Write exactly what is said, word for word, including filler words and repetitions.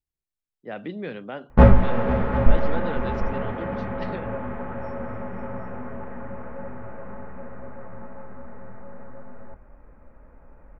Ya bilmiyorum ben. Belki ben de biraz eskiden olduğum için.